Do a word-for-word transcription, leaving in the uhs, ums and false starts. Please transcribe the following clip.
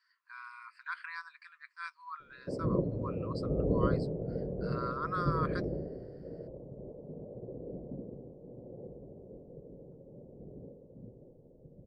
آآ في الآخر يعني اللي كان بيجتهد هو اللي سبق، هو اللي وصل اللي هو عايزه. آآ أنا حت